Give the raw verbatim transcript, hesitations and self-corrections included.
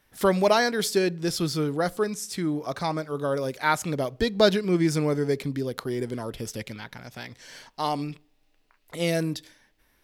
From what I understood, this was a reference to a comment regarding like asking about big budget movies and whether they can be like creative and artistic and that kind of thing. Um, and